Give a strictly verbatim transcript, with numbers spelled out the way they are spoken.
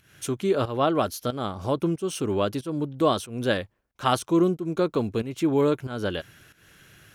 चुकी अहवाल वाचतना हो तुमचो सुरवातीचो मुद्दो आसूंक जाय, खास करून तुमकां कंपनीची वळख ना जाल्यार.